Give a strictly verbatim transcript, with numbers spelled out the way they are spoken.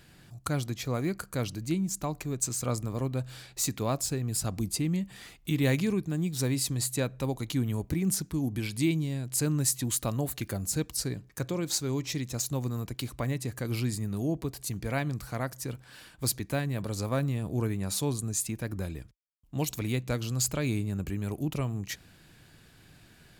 Каждый человек каждый день сталкивается с разного рода ситуациями, событиями и реагирует на них в зависимости от того, какие у него принципы, убеждения, ценности, установки, концепции, которые в свою очередь основаны на таких понятиях, как жизненный опыт, темперамент, характер, воспитание, образование, уровень осознанности и так далее. Может влиять также настроение, например, утром